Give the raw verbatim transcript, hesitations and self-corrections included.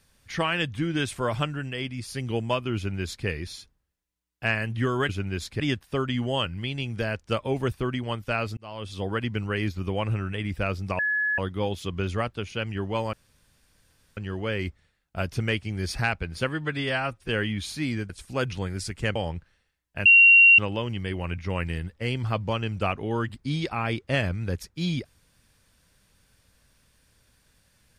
trying to do this for one hundred eighty single mothers in this case, and you're already in this case at thirty-one, meaning that uh, over thirty-one thousand dollars has already been raised with the one hundred eighty thousand dollars goal. So Bezrat Hashem, you're well on, on your way uh, to making this happen. So everybody out there, you see that it's fledgling. This is a campaign, and alone you may want to join in. aim habanim dot org, E I M, that's E